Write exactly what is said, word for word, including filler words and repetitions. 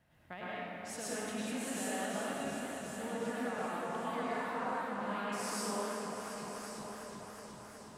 Right? So when Jesus says, Lord God, all your heart, mind, soul,